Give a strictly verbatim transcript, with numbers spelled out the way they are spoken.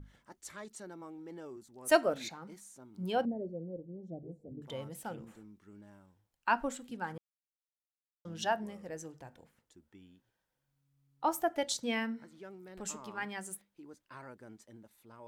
Co gorsza, nie odnaleziono również żadnych śladów Jamesonów, a poszukiwania nie dają żadnych rezultatów. Ostatecznie poszukiwania zostały